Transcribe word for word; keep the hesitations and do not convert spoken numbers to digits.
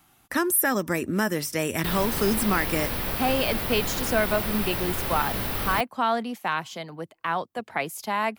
Come celebrate Mother's Day at Whole Foods Market. Hey, it's Paige DeSorbo from Giggly Squad. High quality fashion without the price tag.